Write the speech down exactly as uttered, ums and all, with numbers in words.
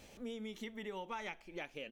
มีมีคลิปวิดีโอป่ะอยากอยากเห็น